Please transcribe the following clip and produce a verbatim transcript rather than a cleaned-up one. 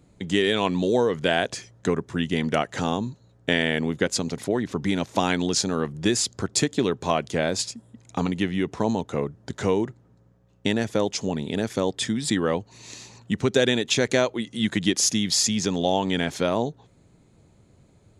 get in on more of that, go to pregame dot com, and we've got something for you. For being a fine listener of this particular podcast, I'm going to give you a promo code. The code, N F L twenty, N F L twenty. You put that in at checkout, you could get Steve's season-long N F L.